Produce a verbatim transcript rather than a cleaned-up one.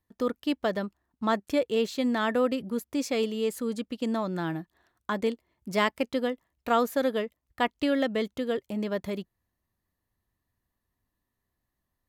തുർക്കി പദം മധ്യ ഏഷ്യൻ നാടോടി ഗുസ്തി ശൈലിയെ സൂചിപ്പിക്കുന്ന ഒന്നാണ്, അതിൽ ജാക്കറ്റുകൾ, ട്രൗസറുകൾ, കട്ടിയുള്ള ബെൽറ്റുകൾ എന്നിവ ധരി